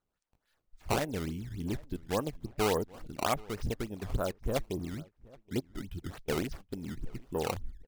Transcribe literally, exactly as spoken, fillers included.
Finally, he lifted one of the boards and after stepping inside carefully, looked into the space beneath the floor.